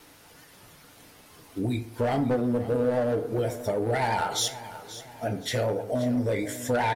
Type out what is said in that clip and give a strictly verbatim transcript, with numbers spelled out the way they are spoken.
We grumbled all with a rasp until only fragments